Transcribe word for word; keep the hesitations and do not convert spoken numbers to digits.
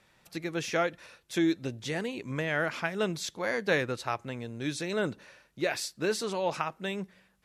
To give a shout to the Jenny Mayer Highland Square Day that's happening in New Zealand. Yes, this is all happening